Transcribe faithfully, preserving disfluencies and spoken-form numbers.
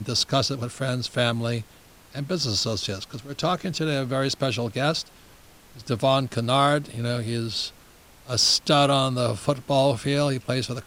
discuss it with friends, family, and business associates. Because we're talking today a very special guest. It's Devon Kennard. You know, he's a stud on the football field. He plays for the